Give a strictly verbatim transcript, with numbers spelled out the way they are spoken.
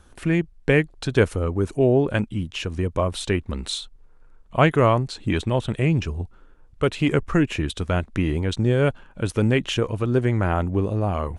Fleet begged to differ with all and each of the above statements. I grant he is not an angel, but he approaches to that being as near as the nature of a living man will allow.